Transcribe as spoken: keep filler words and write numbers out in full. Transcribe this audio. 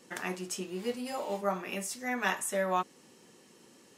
an I G T V video over on my Instagram at Sarah Walker.